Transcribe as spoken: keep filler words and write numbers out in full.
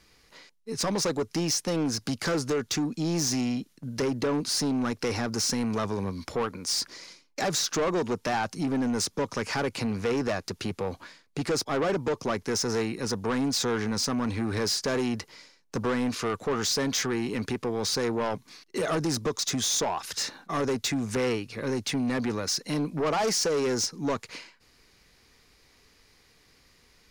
it's almost like with these things, because they're too easy, they don't seem like they have the same level of importance. I've struggled with that even in this book, like how to convey that to people, because I write a book like this as a as a brain surgeon, as someone who has studied the brain for a quarter century, and people will say, well, are these books too soft? Are they too vague? Are they too nebulous? And what I say is, look,